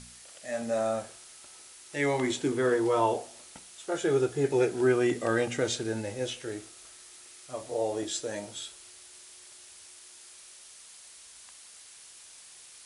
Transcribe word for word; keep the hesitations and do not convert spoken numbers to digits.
and uh, they always do very well, especially with the people that really are interested in the history of all these things.